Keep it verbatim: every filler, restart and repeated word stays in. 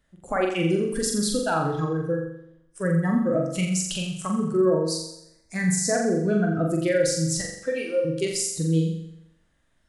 Quite a little Christmas without it, however, for a number of things came from the girls, and several women of the garrison sent pretty little gifts to me.